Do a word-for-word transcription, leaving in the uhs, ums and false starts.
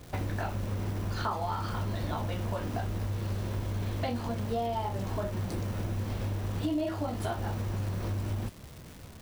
กับเขาอะค่ะเหมือนเราเป็นคนแบบเป็นคนแย่เป็นคนที่ไม่ควรจะแบบ